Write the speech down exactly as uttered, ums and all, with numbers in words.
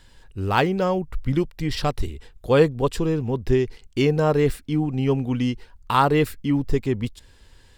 Line out বিলুপ্তির সাথে কয়েক বছরের মধ্যে এন আর এফ ইউ নিয়মগুলি আর এফ ইউ থেকে বিচ্যুত হয়।